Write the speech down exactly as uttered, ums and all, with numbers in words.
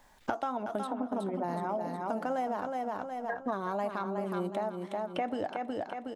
เราต้องเป็นคนชอบขนมอยู่แล้วต้องก็เลยแบบหาอะไรทำอะไรทำแก้แก้เบื่อแก้เบื่อแก้เบื่อ